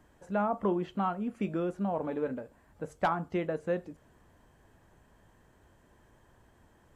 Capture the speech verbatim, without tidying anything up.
ആ പ്രൊവിഷനാണ് ഈ figures normally വരേണ്ടത്. The standard asset